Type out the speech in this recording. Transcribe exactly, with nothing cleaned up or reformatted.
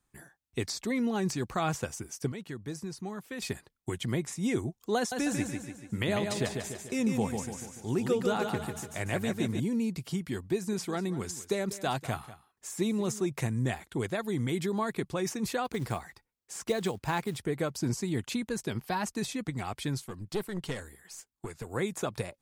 It streamlines your processes to make your business more efficient, which makes you less busy. Mail checks, invoices, legal documents, and everything you need to keep your business running with Stamps dot com. Seamlessly connect with every major marketplace and shopping cart. Schedule package pickups and see your cheapest and fastest shipping options from different carriers with rates up to